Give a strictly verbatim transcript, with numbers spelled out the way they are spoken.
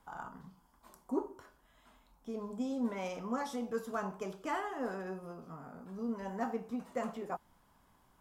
euh, coupe, qui me dit « mais moi j'ai besoin de quelqu'un, euh, vous n'avez plus de teinture ».